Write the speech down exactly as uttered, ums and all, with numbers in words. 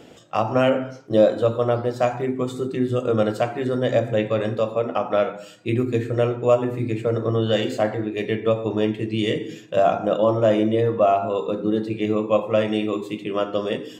আপনার যখন আপনি চাকরির প্রস্তুতির মানে চাকরির জন্য অ্যাপ্লাই করেন তখন আপনার এডুকেশনাল কোয়ালিফিকেশন অনুযায়ী সার্টিফিকেটেড ডকুমেন্ট দিয়ে আপনি অনলাইনে বা দূরে থেকে হোক অফলাইনেই হোক চিঠির মাধ্যমে